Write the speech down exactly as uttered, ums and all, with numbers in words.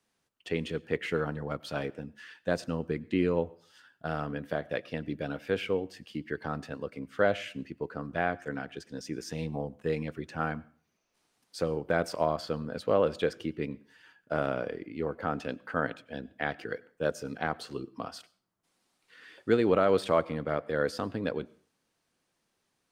change a picture on your website, then that's no big deal. Um, in fact, that can be beneficial to keep your content looking fresh, and people come back. They're not just going to see the same old thing every time. So that's awesome, as well as just keeping uh, your content current and accurate. That's an absolute must. Really, what I was talking about there is something that would